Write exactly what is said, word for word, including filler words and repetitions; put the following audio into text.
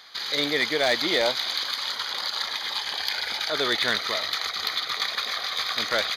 and you get a good idea of the return flow and pressure.